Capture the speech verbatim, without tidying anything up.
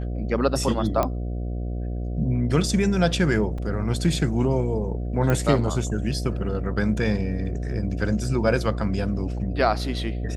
¿En qué plataforma sí. está? Yo lo estoy viendo en H B O, pero no estoy seguro. Bueno, es que no sé si has visto, pero de repente en diferentes lugares va cambiando. Ya, sí, sí.